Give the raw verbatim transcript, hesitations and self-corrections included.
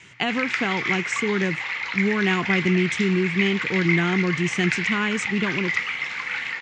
ever felt like sort of worn out by the Me Too movement or numb or desensitized, we don't want to